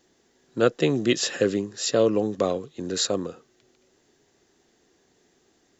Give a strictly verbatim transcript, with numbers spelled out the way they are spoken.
nothing beats having Xiao Long Bao in the summer